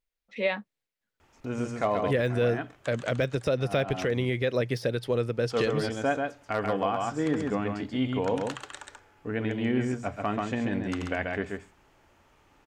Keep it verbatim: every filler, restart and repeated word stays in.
Here. This is called yeah, and the I, I bet the t- the type uh, of training you get, like you said, it's one of the best so gyms. So we're going to set our velocity is going to equal. We're going to use a function in the vector